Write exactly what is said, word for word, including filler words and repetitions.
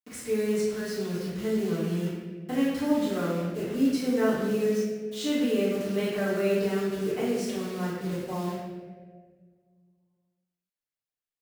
experienced person was depending on you, and I told Jerome that we two mountaineers should be able to make our way down through any storm likely to fall.